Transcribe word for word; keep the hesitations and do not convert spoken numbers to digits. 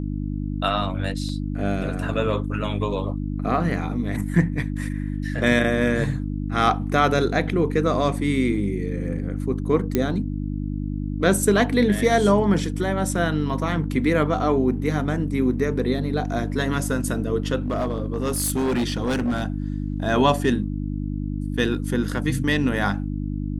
اه ماشي. قلت اه, حبايبك كلهم جوه بقى. آه يا عم. آه آه، بتاع ده الاكل وكده، اه في آه، فود كورت يعني. بس الاكل اللي فيها اللي ماشي. هو مش هتلاقي مثلا مطاعم كبيره بقى واديها مندي واديها برياني، لا هتلاقي مثلا سندوتشات بقى، بطاطس سوري، شاورما، آه وافل، في ال- في الخفيف منه يعني.